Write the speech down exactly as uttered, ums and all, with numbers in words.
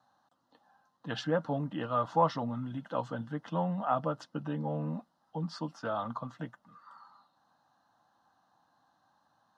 Der Schwerpunkt ihrer Forschungen liegt auf Entwicklung, Arbeitsbedingungen und sozialen Konflikten.